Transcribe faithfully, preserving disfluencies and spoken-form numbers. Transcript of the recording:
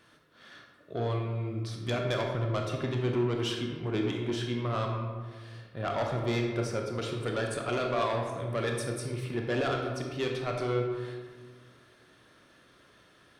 Und wir hatten ja auch in dem Artikel, den wir darüber geschrieben oder über ihn geschrieben haben, ja auch erwähnt, dass er zum Beispiel im Vergleich zu Alaba auch in Valencia ziemlich viele Bälle antizipiert hatte.